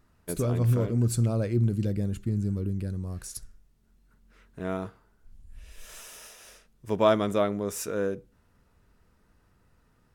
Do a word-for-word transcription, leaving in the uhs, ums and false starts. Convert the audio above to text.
Dass du einfach einfallen. nur auf emotionaler Ebene wieder gerne spielen sehen, weil du ihn gerne magst. Ja. Wobei man sagen muss, äh,